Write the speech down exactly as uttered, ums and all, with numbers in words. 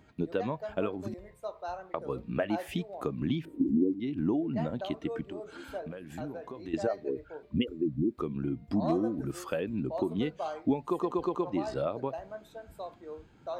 notamment. Alors, vous arbres maléfiques comme l'if, le noyer, l'aulne, hein, qui étaient plutôt mal vus, encore des arbres merveilleux comme le bouleau ou le frêne, le pommier, ou encore, encore, encore des arbres